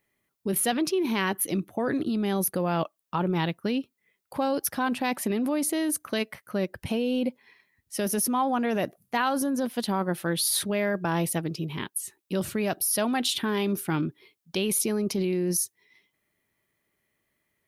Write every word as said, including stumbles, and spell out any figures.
With seventeen hats, important emails go out automatically. Quotes, contracts, and invoices, click, click, paid. So it's a small wonder that thousands of photographers swear by seventeen hats. You'll free up so much time from day-stealing to-dos.